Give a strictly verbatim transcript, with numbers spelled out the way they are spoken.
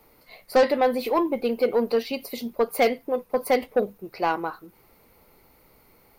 sollte man sich unbedingt den Unterschied zwischen Prozenten und Prozentpunkten klarmachen.